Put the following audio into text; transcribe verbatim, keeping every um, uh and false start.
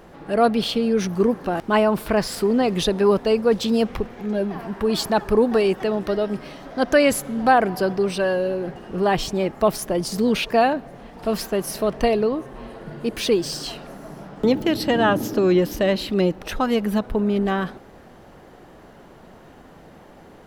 Robi się już grupa, mają frasunek, żeby o tej godzinie pójść na próby i temu podobnie. No to jest bardzo duże właśnie powstać z łóżka, powstać z fotelu i przyjść. Nie pierwszy raz tu jesteśmy. Człowiek zapomina